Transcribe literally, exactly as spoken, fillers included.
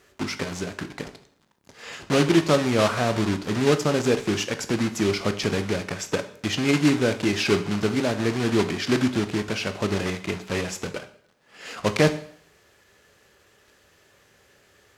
puskázzák őket. Nagy-Britannia a háborút egy nyolcvanezer fős expedíciós hadsereggel kezdte, és négy évvel később, mint a világ legnagyobb és legütőképesebb haderejeként fejezte be. A kett